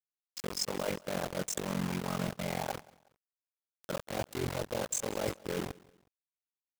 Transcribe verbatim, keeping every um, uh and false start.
So select that, that's the one we want to add. So after you have that selected,